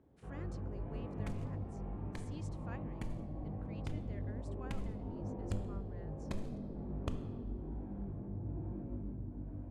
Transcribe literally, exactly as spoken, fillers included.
frantically waved their hats, ceased firing, and greeted their erstwhile enemies as comrades.